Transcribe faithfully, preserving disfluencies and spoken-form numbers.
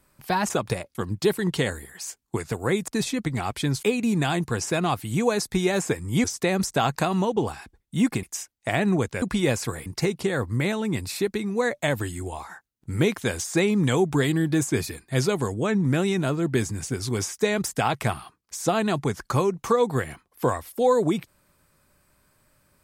Fast Update from different carriers. With rates and shipping options, eighty-nine percent off U S P S and U Stamps dot com mobile app. You can, and with the U P S rate, take care of mailing and shipping wherever you are. Make the same no-brainer decision as over one million other businesses with Stamps dot com. Sign up with code PROGRAM for a four-week